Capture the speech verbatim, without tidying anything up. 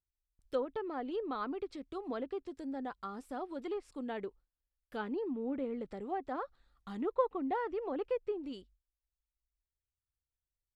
తోటమాలి మామిడి చెట్టు మొలకెత్తుతుందన్న ఆశ వదిలేసుకున్నాడు, కాని మూడేళ్ల తరువాత అనుకోకుండా అది మొలకెత్తింది.